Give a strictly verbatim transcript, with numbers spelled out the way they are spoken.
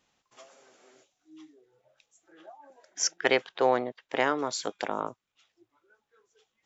скриптонит прямо с утра